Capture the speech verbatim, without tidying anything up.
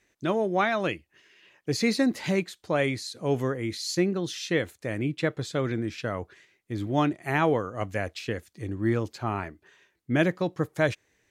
Noah Wyle. The season takes place over a single shift, and each episode in the show is one hour of that shift in real time. Medical professionals